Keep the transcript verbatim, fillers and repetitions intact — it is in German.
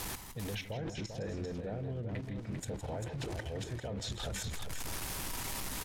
In der Schweiz ist er in den wärmeren Gebieten verbreitet und häufig anzutreffen.